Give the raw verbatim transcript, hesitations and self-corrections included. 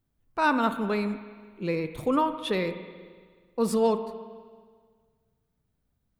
פעם אנחנו באים לתכונות שעוזרות